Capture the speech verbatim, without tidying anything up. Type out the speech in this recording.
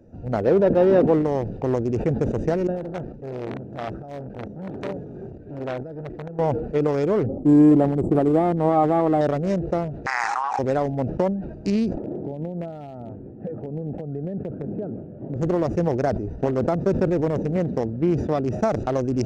una deuda que había con los, con los dirigentes sociales, la verdad. Eh, trabajado en conjunto, y la verdad que nos ponemos el overol y la municipalidad nos ha dado las herramientas, ha operado un montón y con una con un condimento especial. Nosotros lo hacemos gratis, por lo tanto este reconocimiento, visualizar a los dirigentes